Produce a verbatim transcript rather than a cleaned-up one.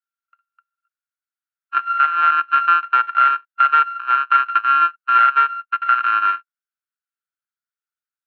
Someone isn't what others want them to be, the others become angry.